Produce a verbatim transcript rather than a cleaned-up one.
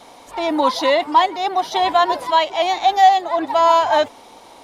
Demoschild. Mein Demoschild war mit zwei Engeln und war äh,